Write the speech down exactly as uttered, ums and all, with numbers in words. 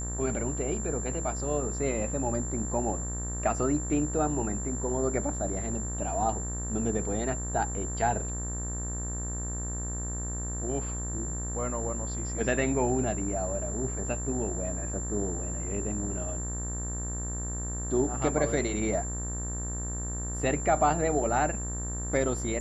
o me pregunte, hey, pero ¿qué te pasó? O sea, ese momento incómodo. Caso distinto al momento incómodo que pasarías en el trabajo, donde te pueden hasta echar. Uf, bueno, bueno, sí, sí. Yo te sí. tengo una, tía, ahora. Uf, esa estuvo buena, esa estuvo buena. Yo te tengo una ahora. ¿Tú Ajá, qué preferirías? ¿Ser capaz de volar, pero si eres